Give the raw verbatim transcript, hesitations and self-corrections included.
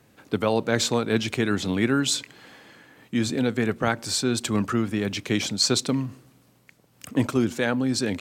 develop excellent educators and leaders, use innovative practices to improve the education system, include families and